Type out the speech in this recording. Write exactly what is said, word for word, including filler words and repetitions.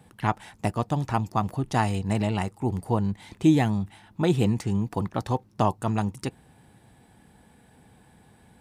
ครับแต่ก็ต้องทำความเข้าใจในหลายๆกลุ่มคนที่ยังไม่เห็นถึงผลกระทบต่อกำลังที่จะ